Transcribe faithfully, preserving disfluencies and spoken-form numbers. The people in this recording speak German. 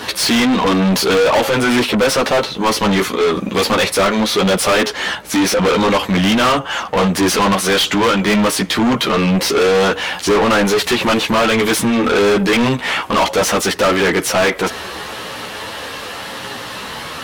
ziehen und äh, auch wenn sie sich gebessert hat, was man hier, äh, was man echt sagen muss so in der Zeit, sie ist aber immer noch Melina und sie ist immer noch sehr stur in dem, was sie tut und äh, sehr uneinsichtig manchmal in gewissen äh, Dingen und auch das hat sich da wieder gezeigt, dass